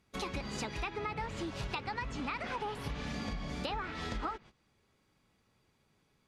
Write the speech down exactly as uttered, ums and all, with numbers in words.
局食卓魔導士高町なぐはです。では本